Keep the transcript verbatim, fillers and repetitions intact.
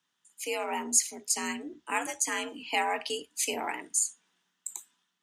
Theorems for time are the time hierarchy theorems.